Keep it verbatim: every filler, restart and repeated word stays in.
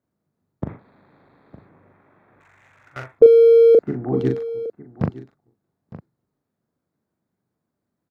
И будет, и будет.